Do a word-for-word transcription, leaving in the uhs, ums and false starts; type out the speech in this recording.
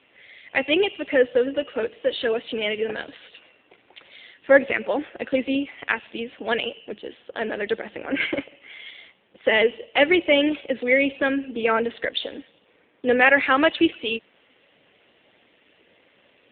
I think it's because those are the quotes that show us humanity the most. For example, Ecclesiastes one eight, which is another depressing one, says, "Everything is wearisome beyond description. No matter how much we see,